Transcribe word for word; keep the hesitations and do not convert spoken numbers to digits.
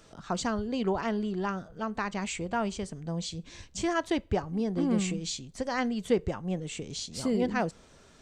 好像例如案例让让大家学到一些什么东西，其实它最表面的一个学习、嗯、这个案例最表面的学习、哦、因为它有